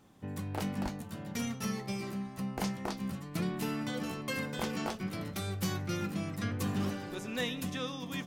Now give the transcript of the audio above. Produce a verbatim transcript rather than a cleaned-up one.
There's an angel we've